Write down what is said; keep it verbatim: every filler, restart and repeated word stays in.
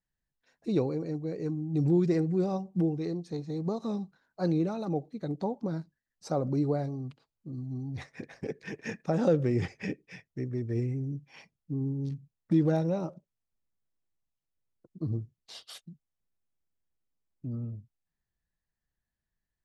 Ví dụ em em em niềm vui thì em vui hơn, buồn thì em sẽ sẽ bớt hơn. Anh nghĩ đó là một cái cảnh tốt mà. Sao là bi quan? Ừm, thấy hơi bị bị bị bị ừm, bi quan đó. Ừm, ừm,